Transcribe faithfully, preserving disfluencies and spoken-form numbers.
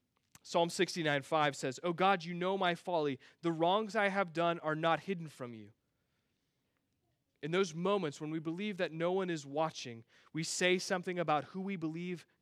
Psalm sixty-nine five says, "O God, you know my folly. The wrongs I have done are not hidden from you." In those moments when we believe that no one is watching, we say something about who we believe